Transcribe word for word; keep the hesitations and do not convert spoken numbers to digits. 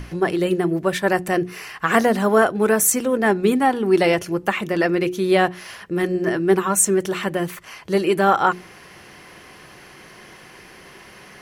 إلينا مباشرة على الهواء مراسلون من الولايات المتحدة الأمريكية من من عاصمة الحدث للإضاءة.